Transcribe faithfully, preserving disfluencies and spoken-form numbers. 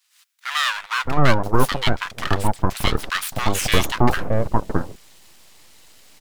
Hello and welcome back to another episode of the